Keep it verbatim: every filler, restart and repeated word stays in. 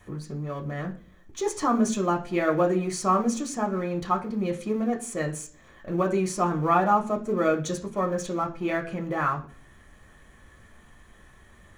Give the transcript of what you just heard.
resumed the old man. "Just tell Mister Lapierre whether you saw Mister Savareen talking to me a few minutes since, and whether you saw him ride off up the road just before Mister Lapierre came down."